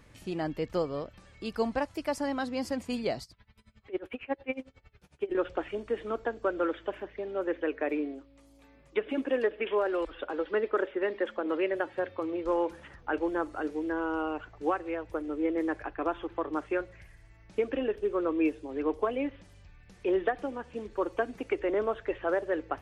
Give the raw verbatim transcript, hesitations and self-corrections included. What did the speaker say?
sin ante todo, y con prácticas además bien sencillas. Pero fíjate que los pacientes notan cuando lo estás haciendo desde el cariño. Yo siempre les digo a los a los médicos residentes cuando vienen a hacer conmigo alguna alguna guardia, cuando vienen a acabar su formación, siempre les digo lo mismo. Digo, ¿cuál es el dato más importante que tenemos que saber del paciente?